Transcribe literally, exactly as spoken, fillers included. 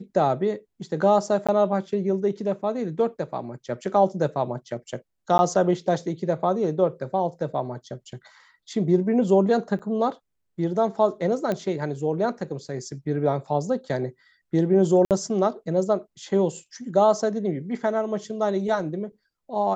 gitti abi. İşte Galatasaray Fenerbahçe yılda iki defa değil de dört defa maç yapacak. Altı defa maç yapacak. Galatasaray Beşiktaş'ta iki defa değil de dört defa altı defa maç yapacak. Şimdi birbirini zorlayan takımlar birden fazla, en azından şey hani zorlayan takım sayısı birden fazla ki hani birbirini zorlasınlar en azından şey olsun. Çünkü Galatasaray dediğim gibi bir Fener maçında hani yendi mi aa